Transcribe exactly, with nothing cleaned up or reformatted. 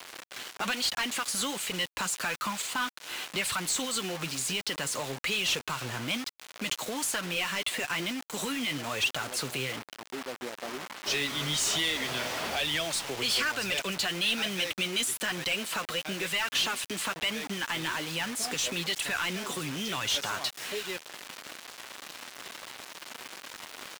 Aber nicht einfach so findet Pascal Canfin, der Franzose mobilisierte das Europäische Parlament, mit großer Mehrheit für einen grünen Neustart zu wählen. Ich habe mit Unternehmen, mit Ministern, Denkfabriken, Gewerkschaften, Verbänden eine Allianz geschmiedet für einen grünen Neustart.